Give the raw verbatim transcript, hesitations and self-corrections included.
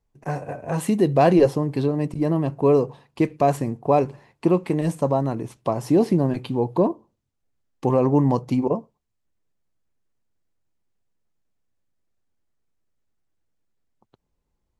a- a- así de varias son que realmente ya no me acuerdo qué pasa en cuál. Creo que en esta van al espacio, si no me equivoco, por algún motivo.